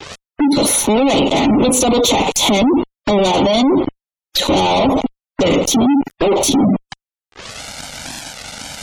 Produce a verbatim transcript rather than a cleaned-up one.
Okay, alright then, let's double check. ten, eleven, twelve, thirteen, fourteen.